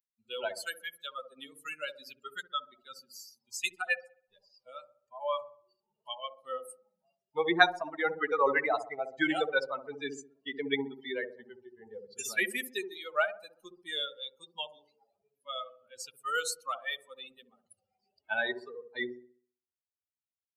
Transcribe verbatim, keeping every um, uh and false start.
The like three fifty, but the new FreeRide is a perfect one because it's the seat height, yes. uh, power, power curve. No, we have somebody on Twitter already asking us during yeah. the press conferences, K T M bringing the FreeRide three fifty to India. Which the is three fifty, right. You're right, that could be a, a good model uh, as a first try for the Indian market. And I, so, I